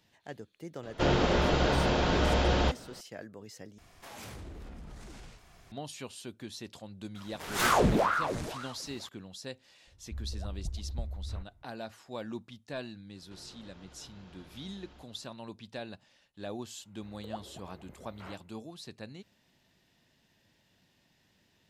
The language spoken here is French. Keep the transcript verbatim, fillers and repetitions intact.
adopté dans la dernière loi sociale, Boris Ali. Sur ce que ces trente-deux milliards supplémentaires vont financer. Ce que l'on sait, c'est que ces investissements concernent à la fois l'hôpital, mais aussi la médecine de ville. Concernant l'hôpital, la hausse de moyens sera de trois milliards d'euros cette année.